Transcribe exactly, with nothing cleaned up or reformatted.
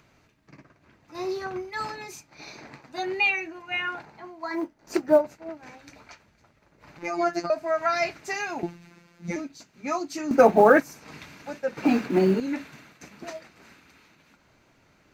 And you'll notice the merry-go-round and want to go for a ride. You want to go for a ride too. You you'll choose the horse with the pink mane.